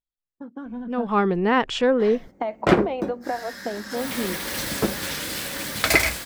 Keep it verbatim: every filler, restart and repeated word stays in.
No harm in that, surely. Recomendo pra vocês, gente.